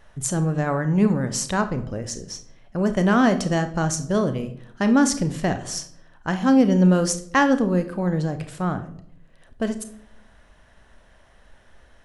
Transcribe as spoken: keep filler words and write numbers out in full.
in some of our numerous stopping places, and with an eye to that possibility, I must confess, I hung it in the most out-of-the-way corners I could find. But it's